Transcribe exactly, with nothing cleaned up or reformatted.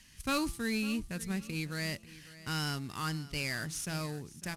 Faux Free, that's my favorite um, on there. So definitely